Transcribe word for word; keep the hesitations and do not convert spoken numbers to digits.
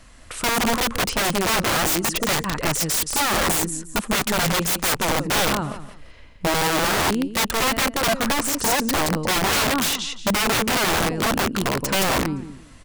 from the iniquity of others to act as spouse of what God is capable of. Morally, that whether the rest little or much, never will equal time.